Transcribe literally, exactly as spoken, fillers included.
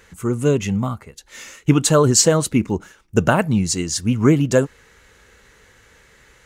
for a virgin market. He would tell his salespeople, the bad news is we really don't